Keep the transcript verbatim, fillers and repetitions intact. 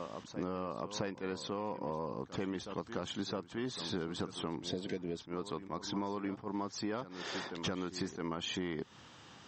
აბ საინტერესო თემის თქვა გაშლისათვის, ვისაც რომ საზოგადოებას მივაწოდოთ მაქსიმალური ინფორმაცია, ჩანვერთ სისტემაში